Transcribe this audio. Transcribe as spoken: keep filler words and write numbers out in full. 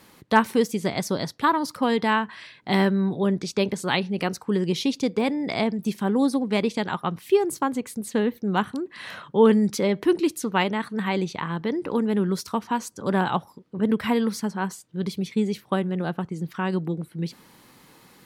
Dafür ist dieser S O S-Planungscall da ähm, und ich denke, das ist eigentlich eine ganz coole Geschichte, denn ähm, die Verlosung werde ich dann auch am vierundzwanzigsten zwölften machen und äh, pünktlich zu Weihnachten, Heiligabend, und wenn du Lust drauf hast oder auch wenn du keine Lust hast, würde ich mich riesig freuen, wenn du einfach diesen Fragebogen für mich